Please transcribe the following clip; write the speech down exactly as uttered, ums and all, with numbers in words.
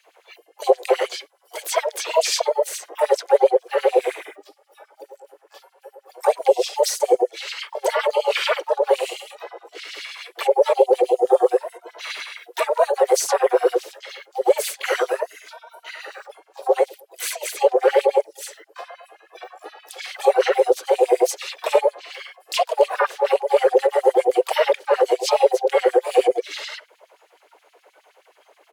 And yet, the temptations are as wood and fire. Whitney Houston, Donny Hathaway, and many, many more. And we're going to start off this hour with CeCe Winans, the Ohio Players, and kicking it off right now, none other than the Godfather, James Brown, and